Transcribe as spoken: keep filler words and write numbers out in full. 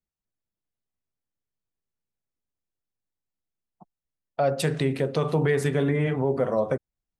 अच्छा ठीक है, तो तू बेसिकली वो कर रहा होता है,